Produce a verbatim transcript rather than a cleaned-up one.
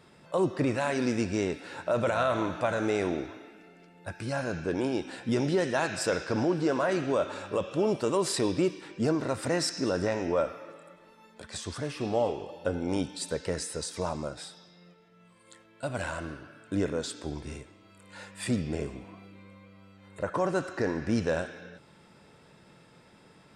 El cridà i li digué: Abraham, pare meu, apiada't de mi i envia Llàtzer que mulli amb aigua la punta del seu dit i em refresqui la llengua, perquè sofreixo molt enmig d'aquestes flames. Abraham li respongué: Fill meu, recorda't que en vida